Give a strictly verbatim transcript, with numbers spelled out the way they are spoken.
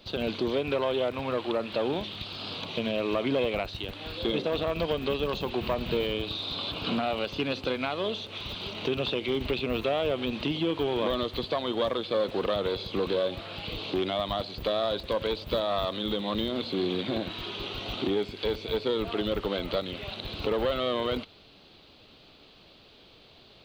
en el Torrent de l'Olla número cuarenta y uno, en el, la Vila de Gracia. Sí. Estamos hablando con dos de los ocupantes nada, recién estrenados. Entonces no sé, ¿qué impresión nos da? ¿El ambientillo? ¿Cómo va? Bueno, esto está muy guarro y se ha de currar, es lo que hay. Y nada más, está, esto apesta a mil demonios y, y es, es, es el primer comentario. Pero bueno, de momento...